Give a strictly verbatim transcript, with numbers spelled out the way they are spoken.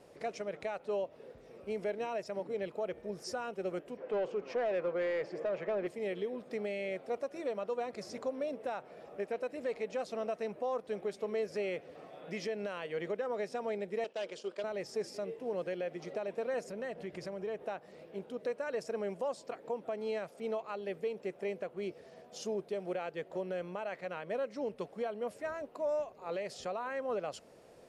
Calciomercato invernale, siamo qui nel cuore pulsante dove tutto succede, dove si stanno cercando di definire le ultime trattative, ma dove anche si commenta le trattative che già sono andate in porto in questo mese di gennaio. Ricordiamo che siamo in diretta anche sul canale sessantuno del Digitale Terrestre Network, siamo in diretta in tutta Italia e saremo in vostra compagnia fino alle venti e trenta qui su T M V Radio e con Maracanã. Mi ha raggiunto qui al mio fianco Alessio Alaimo della